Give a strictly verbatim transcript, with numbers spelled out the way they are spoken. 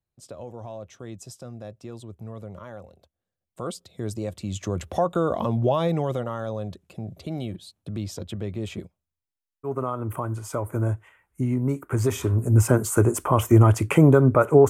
It's to overhaul a trade system that deals with Northern Ireland. First, here's the F T's George Parker on why Northern Ireland continues to be such a big issue. Northern Ireland finds itself in a unique position in the sense that it's part of the United Kingdom, but also